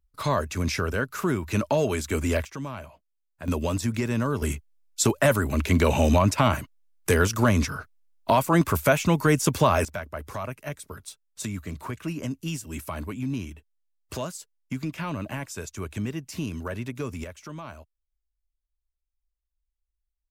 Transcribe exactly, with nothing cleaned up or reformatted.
card to ensure their crew can always go the extra mile. And the ones who get in early so everyone can go home on time. There's Grainger, offering professional-grade supplies backed by product experts so you can quickly and easily find what you need. Plus, you can count on access to a committed team ready to go the extra mile.